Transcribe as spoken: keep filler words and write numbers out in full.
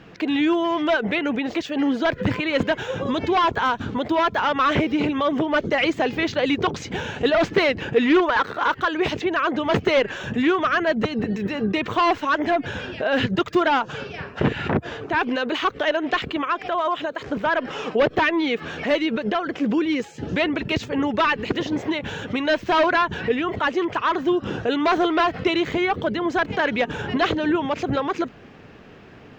لكن اليوم بينه وبين الكشف انه وزاره الداخليه اذا متواطئه متواطئه مع هذه المنظومه التعيسه الفاشله اللي تقصي الاستاذ. اليوم اقل واحد فينا عنده ماستر، اليوم عندنا دي, دي, دي بخوف عندهم دكتوراه. تعبنا بالحق. انا نحكي معاك توا واحنا تحت الضرب والتعنيف. هذه دوله البوليس بين بالكشف انه بعد إحدى عشر سنه من الثوره اليوم قاعدين نتعرضوا المظلمه التاريخيه قدام وزاره التربيه. نحن اليوم مطلبنا مطلب